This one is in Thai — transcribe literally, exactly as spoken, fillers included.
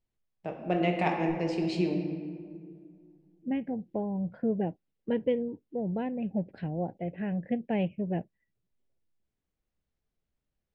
แบบบรรยากาศมันจะชิวแม่กำปองคือแบบมันเป็นหมู่บ้านในหุบเขาอ่ะแต่ทางขึ้นไปคือแบบ